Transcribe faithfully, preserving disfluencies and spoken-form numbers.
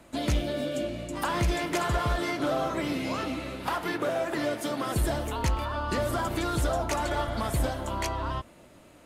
I give God all the glory. Happy birthday to myself. Yes, I feel so proud of myself.